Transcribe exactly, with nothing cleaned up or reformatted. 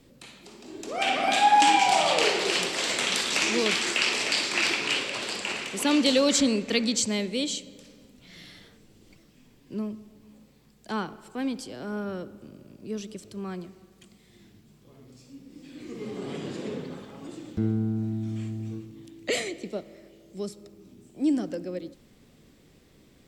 Вот. На самом деле очень трагичная вещь. Ну, а, в память о «Ежике в тумане». Типа, восп, не надо говорить.